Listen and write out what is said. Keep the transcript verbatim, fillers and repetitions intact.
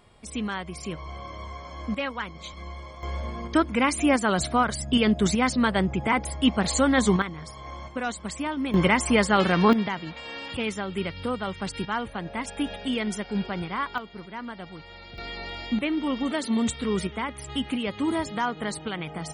Décima edició. deu anys. Tot gràcies a l'esforç i entusiasme d'entitats i persones humanes, però especialment gràcies al Ramon Davi, que és el director del Festival Fantàstic i ens acompanyarà al programa d'avui. Benvolgudes monstruositats i criatures d'altres planetes.